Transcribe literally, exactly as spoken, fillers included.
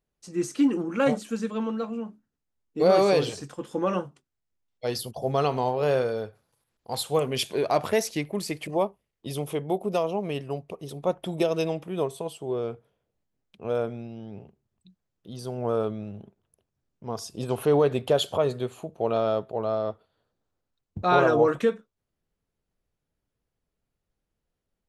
C'est des skins où là, Ouais, ils se faisaient vraiment de l'argent. Et non, ils ouais, ouais, sont, je- c'est trop trop malin. ouais, ils sont trop malins, mais en vrai, euh, en soi. Mais je- après, ce qui est cool, c'est que tu vois, ils ont fait beaucoup d'argent, mais ils l'ont pas, ils ont pas tout gardé non plus, dans le sens où euh, euh, ils ont, euh, mince, ils ont fait ouais, des cash prize de fou pour la, pour la, pour Ah, la la World World Cup. Cup?